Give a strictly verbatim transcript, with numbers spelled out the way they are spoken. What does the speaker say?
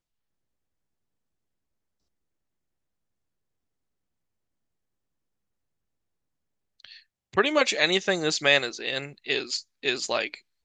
Pretty much anything this man is in is is like